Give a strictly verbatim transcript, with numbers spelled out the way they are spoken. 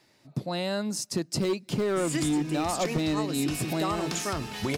plans to take care of you, not abandon you. Plans. Donald Trump. We